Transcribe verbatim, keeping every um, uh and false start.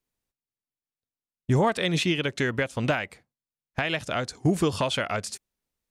Je hoort energieredacteur Bert van Dijk. Hij legt uit hoeveel gas er uit het